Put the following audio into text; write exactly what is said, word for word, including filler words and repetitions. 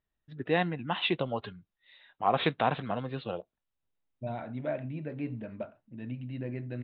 بتعمل محشي طماطم. معرفش انت عارف المعلومه دي ولا لا؟ لا دي بقى جديدة جدا بقى، ده دي جديدة جدا